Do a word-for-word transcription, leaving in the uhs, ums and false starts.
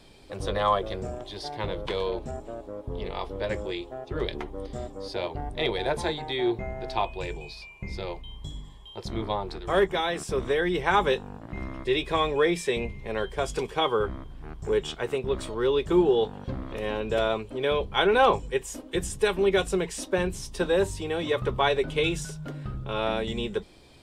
And so now I can just kind of go, you know, alphabetically through it. So anyway, that's how you do the top labels. So let's move on to the... All right, guys, so there you have it. Diddy Kong Racing and our custom cover, which I think looks really cool. And, um, you know, I don't know. It's, it's definitely got some expense to this. You know, you have to buy the case. Uh, you need the